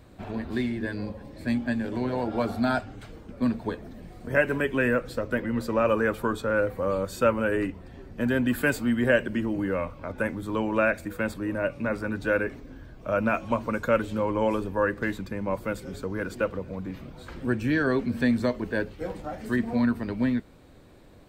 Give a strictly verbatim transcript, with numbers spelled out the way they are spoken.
Point lead, and Saint and Loyola was not going to quit. We had to make layups. I think we missed a lot of layups first half, uh, seven or eight. And then defensively, we had to be who we are. I think we was a little lax defensively, not not as energetic, uh, not bumping the cutters. You know, Loyola's a very patient team offensively, so we had to step it up on defense. Regier opened things up with that three-pointer from the wing.